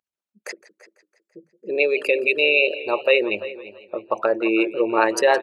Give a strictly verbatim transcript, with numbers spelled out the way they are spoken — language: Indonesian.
Ini weekend gini ngapain nih? Apakah di rumah aja